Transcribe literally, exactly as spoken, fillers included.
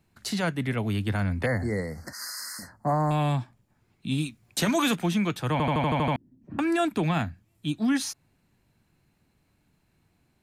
치자들이라고 얘기를 하는데 예. 어, 이 제목에서 보신 것처럼 삼 년 동안 이 울산